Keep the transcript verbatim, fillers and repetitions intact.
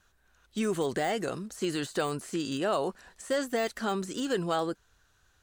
Yuval Dagim, Caesarstone C E O, says that comes even while the